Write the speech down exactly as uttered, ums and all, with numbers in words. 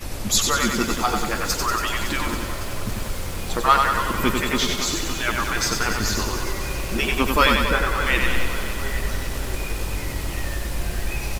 Subscribe to the podcast wherever you do it. Turn on your notifications so you never miss an episode. Leave a five-star rating.